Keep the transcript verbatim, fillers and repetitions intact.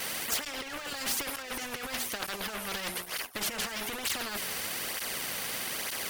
Rili welais i flwyddyn ddiwethaf yn hyfryd, felly rhaid i mi siarad